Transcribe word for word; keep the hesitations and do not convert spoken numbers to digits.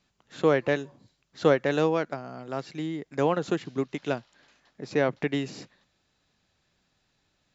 So I tell so I tell her what uh, lastly the one also she blue tick lah. I say after this